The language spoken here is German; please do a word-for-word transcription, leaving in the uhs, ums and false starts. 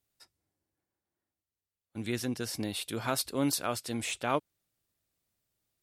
Und wir sind es nicht. Du hast uns aus dem Staub